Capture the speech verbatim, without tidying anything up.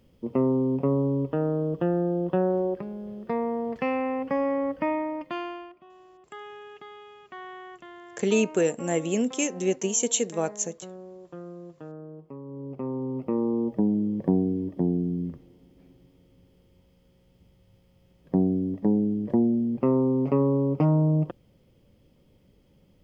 Клипы новинки две тысячи двадцать.